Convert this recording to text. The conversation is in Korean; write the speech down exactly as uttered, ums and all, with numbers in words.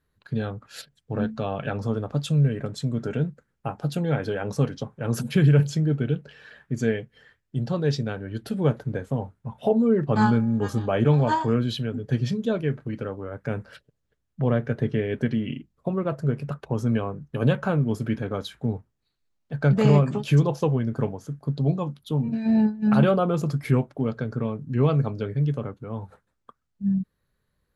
그냥 음. 뭐랄까 양서류나 파충류 이런 친구들은 아 파충류가 아니죠 양서류죠 양서류 이런 친구들은 이제 인터넷이나 아니면 유튜브 같은 데서 막 허물 벗는 모습 막 이런 거 막 아, 보여주시면 되게 신기하게 보이더라고요. 약간 뭐랄까 되게 애들이 허물 같은 거 이렇게 딱 벗으면 연약한 모습이 돼가지고 약간 네, 그런 기운 그렇죠. 없어 보이는 그런 모습 그것도 뭔가 좀 음, 아련하면서도 귀엽고 약간 그런 묘한 감정이 생기더라고요. 음.